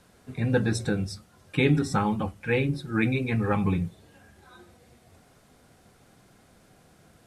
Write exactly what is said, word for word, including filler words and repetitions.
In the distance came the sound of trains ringing and rumbling.